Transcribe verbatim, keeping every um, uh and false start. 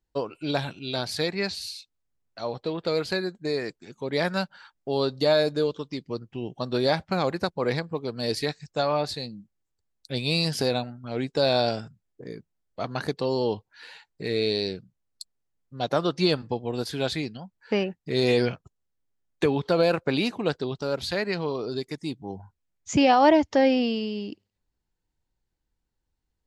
o la- las series, ¿a vos te gusta ver series de de coreanas o ya es de otro tipo? En tu, cuando ya, pues ahorita, por ejemplo, que me decías que estabas en, en Instagram, ahorita, eh, ah, más que todo, eh, matando tiempo, por decirlo así, ¿no? Sí. Eh, ¿Te gusta ver películas? ¿Te gusta ver series o de qué tipo? Sí, ahora estoy